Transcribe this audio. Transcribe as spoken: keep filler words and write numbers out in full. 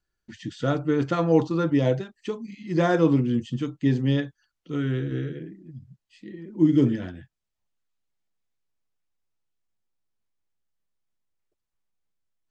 Bir buçuk saat böyle tam ortada bir yerde. Çok ideal olur bizim için. Çok gezmeye e, şey, uygun yani.